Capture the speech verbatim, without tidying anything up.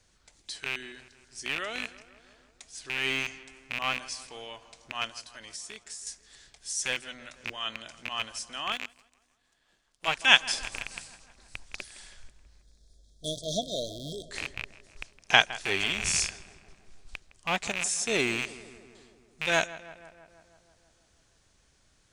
two, zero. three minus four minus twenty-six. seven, one minus nine. Like that. Now if I have a look at these, I can see that